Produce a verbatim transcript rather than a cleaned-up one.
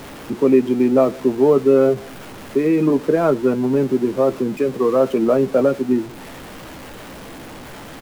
colegiului Latcu Vodă. Ei lucrează în momentul de față în centrul orașului la instalații de